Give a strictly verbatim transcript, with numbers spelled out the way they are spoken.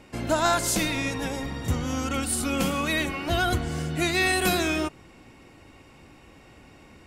다시는 부를 수 있는 이름